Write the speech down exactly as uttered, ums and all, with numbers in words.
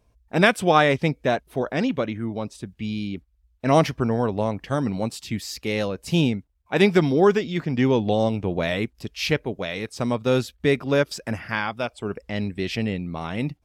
And that's why I think that for anybody who wants to be an entrepreneur long-term and wants to scale a team, I think the more that you can do along the way to chip away at some of those big lifts and have that sort of end vision in mind,